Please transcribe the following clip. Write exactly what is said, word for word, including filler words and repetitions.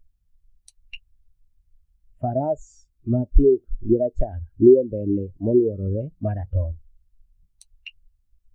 Faras ma pink gi rachar nie mbele moluorore maratong.